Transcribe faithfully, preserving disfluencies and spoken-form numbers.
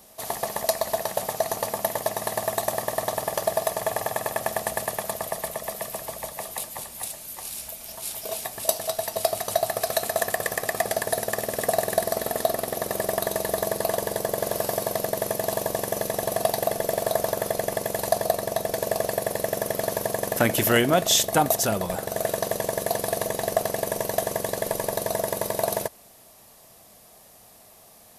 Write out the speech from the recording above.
Thank you very much, Dampfzauberer.